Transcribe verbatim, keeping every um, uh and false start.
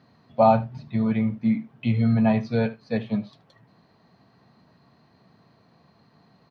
baths during the dehumanizer sessions.